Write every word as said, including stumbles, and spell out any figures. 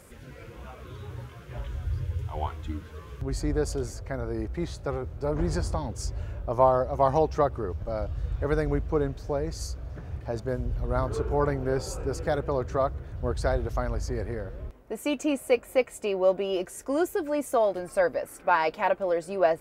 I want to. We see this as kind of the piece de resistance of our, of our whole truck group. Uh, everything we put in place has been around supporting this, this Caterpillar truck. We're excited to finally see it here. The C T six sixty will be exclusively sold and serviced by Caterpillar's U S